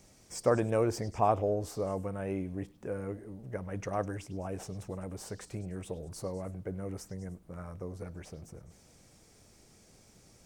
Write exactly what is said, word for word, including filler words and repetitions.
Started noticing potholes uh, when I re uh, got my driver's license when I was sixteen years old. So I've been noticing uh, those ever since then.